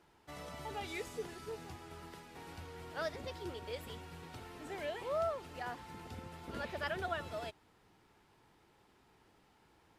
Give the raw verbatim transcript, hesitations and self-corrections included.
I'm not used to this. Oh, this is making me dizzy. Is it really? Woo, yeah. Because I don't know where I'm going.